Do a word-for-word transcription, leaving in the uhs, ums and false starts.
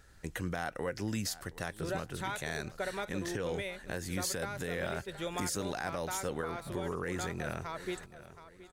and combat, or at least protect as much as we can, until, as you said, the, uh, these little adults that we're, we're raising uh,